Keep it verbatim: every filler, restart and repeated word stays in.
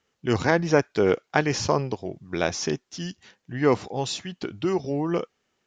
Le réalisateur Alessandro Blasetti lui offre ensuite deux rôles.